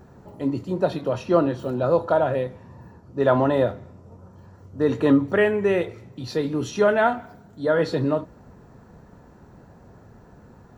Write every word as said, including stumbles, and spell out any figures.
en distintas situaciones, son las dos caras de, de la moneda, del que emprende y se ilusiona y a veces no